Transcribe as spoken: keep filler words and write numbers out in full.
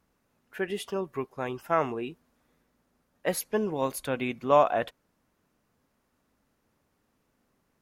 Traditional Brookline family, Aspinwall studied law at